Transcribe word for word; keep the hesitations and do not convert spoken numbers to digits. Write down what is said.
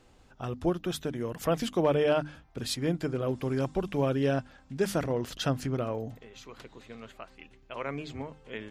al puerto exterior. Francisco Barea, presidente de la autoridad portuaria de Ferrol-Chancibrao. Eh, su ejecución no es fácil. Ahora mismo el